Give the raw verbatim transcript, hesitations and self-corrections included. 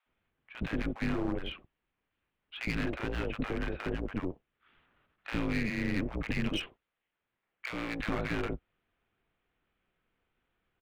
yo tendría cuidado con eso. Si quieren extrañar, yo también la extraño, pero creo que es muy peligroso. Creo que te va a quedar